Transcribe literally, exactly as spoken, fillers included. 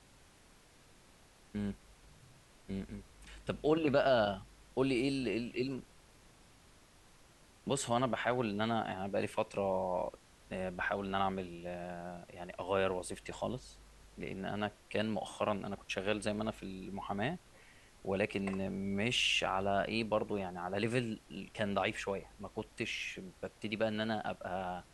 مم. مم. مم. طب قول لي بقى، قول لي ايه ال... ايه ال... إيه الم- بص، هو انا بحاول ان انا يعني بقالي فتره آه، بحاول ان انا اعمل آه، يعني اغير وظيفتي خالص. لان انا كان مؤخرا انا كنت شغال زي ما انا في المحاماه، ولكن مش على ايه برضو، يعني على ليفل كان ضعيف شويه. ما كنتش ببتدي بقى ان انا ابقى